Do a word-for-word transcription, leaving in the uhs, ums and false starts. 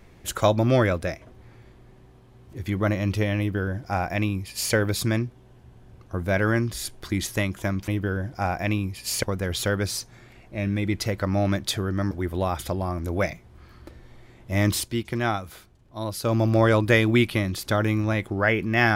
It's called Memorial Day. If you run into any of your uh, any servicemen or veterans, please thank them for your, uh, any for their service, and maybe take a moment to remember we've lost along the way. And speaking of, also Memorial Day weekend, starting like right now.